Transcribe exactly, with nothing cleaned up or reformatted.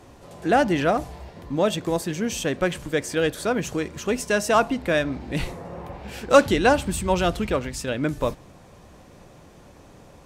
là déjà, moi j'ai commencé le jeu, je savais pas que je pouvais accélérer et tout ça, mais je trouvais, je trouvais que c'était assez rapide quand même. Mais... ok, là je me suis mangé un truc alors que j'accélérais même pas.